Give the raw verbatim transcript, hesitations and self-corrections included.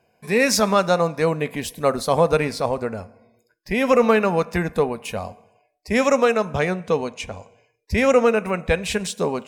ఇదే సమాధానం దేవుడు నీకు ఇస్తున్నాడు. సహోదరి సహోదరుడా, తీవ్రమైన ఒత్తిడితో వచ్చావు, తీవ్రమైన భయంతో వచ్చావు, తీవ్రమైనటువంటి టెన్షన్స్తో వచ్చావు.